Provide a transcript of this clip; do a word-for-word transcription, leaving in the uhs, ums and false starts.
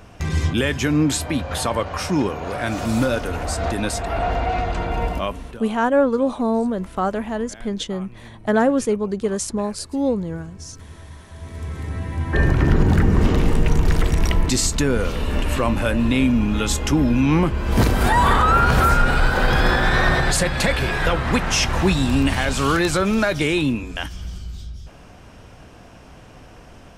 Legend speaks of a cruel and murderous dynasty. Of we had our little home, and Father had his pension, and I was able to get a small school near us. Disturbed from her nameless tomb, Seteki, the Witch Queen, has risen again.